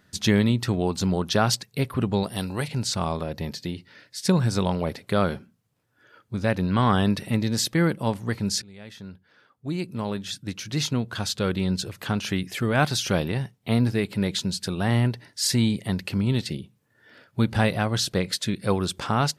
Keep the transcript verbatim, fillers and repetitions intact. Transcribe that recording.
His journey towards a more just, equitable and reconciled identity still has a long way to go. With that in mind, and in a spirit of reconciliation, we acknowledge the traditional custodians of country throughout Australia and their connections to land, sea and community. We pay our respects to elders past,